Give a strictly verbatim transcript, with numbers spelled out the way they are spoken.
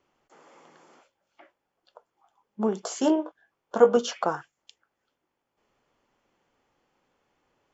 мультфильм про бычка